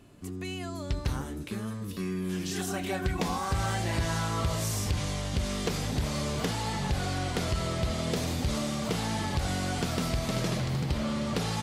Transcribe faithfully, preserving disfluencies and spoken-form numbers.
to be alone. I'm confused, just like everyone else.